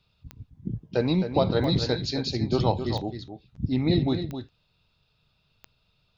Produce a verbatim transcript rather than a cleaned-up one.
Tenim quatre mil set-cents seguidors al Facebook i mil vuit-cents